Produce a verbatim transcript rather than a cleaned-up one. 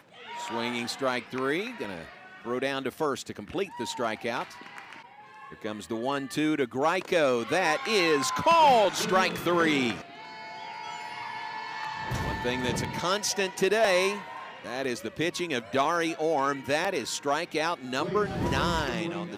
Swinging strike three. Gonna throw down to first to complete the strikeout. Here comes the one two to Greiko. That is called strike three. One thing that's a constant today, that is the pitching of Dari Orm. That is strikeout number nine on the